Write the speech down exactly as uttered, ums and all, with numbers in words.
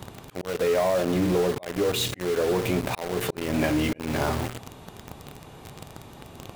to where they are, and you, Lord, by your Spirit, are working powerfully in them even now.